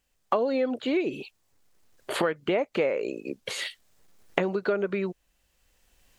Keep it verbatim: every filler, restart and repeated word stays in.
O M G, for decades. And we're going to be